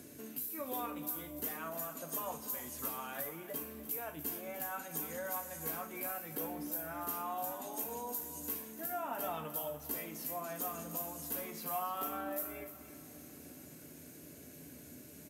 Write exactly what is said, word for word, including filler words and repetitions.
You wanna get down on the ball space ride. You gotta get out of here on the ground, you gotta go south. You're not on a ball space ride, on a ball space ride.